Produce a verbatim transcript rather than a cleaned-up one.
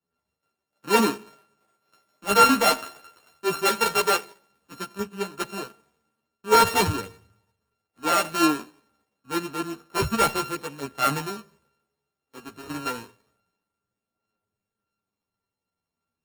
Really? Not only that, to shelter for the security and the poor. We also here. We are the very, very closely associated of my family, for the, in my